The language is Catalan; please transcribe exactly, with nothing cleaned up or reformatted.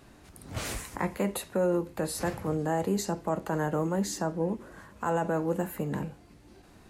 Aquests productes secundaris aporten aroma i sabor a la beguda final.